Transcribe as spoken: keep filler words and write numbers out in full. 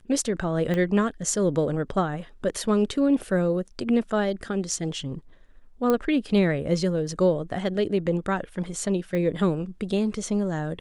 Mister Polly uttered not a syllable in reply, but swung to and fro with dignified condescension, while a pretty canary, as yellow as gold, that had lately been brought from his sunny fragrant home, began to sing aloud.